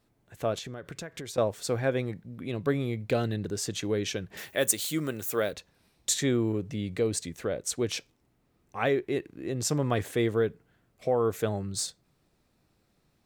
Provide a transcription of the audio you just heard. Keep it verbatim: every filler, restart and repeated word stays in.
I thought she might protect herself. So having, you know, bringing a gun into the situation adds a human threat to the ghosty threats, which I, it, in some of my favorite horror films,